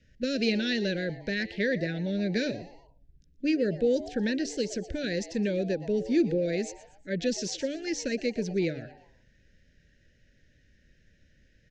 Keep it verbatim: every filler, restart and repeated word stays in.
Bobby and I let our back hair down long ago. We were both tremendously surprised to know that both you boys are just as strongly psychic as we are.